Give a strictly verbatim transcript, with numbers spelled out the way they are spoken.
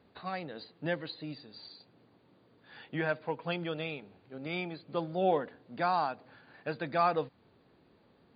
kindness never ceases. You have proclaimed your name. Your name is the Lord God, as the God of